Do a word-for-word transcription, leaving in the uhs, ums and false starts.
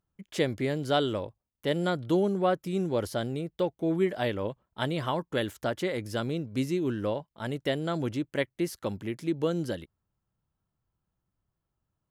Champion जाल्लों, तेन्ना दोन वा तीन वर्सांनी तो कोविड आयलो आनी हांव ट्वॅल्फथाचे एग्जामींत बिझी उरलों आनी तेन्ना म्हजी प्रॅक्टिस कंप्लिटली बंद जाली.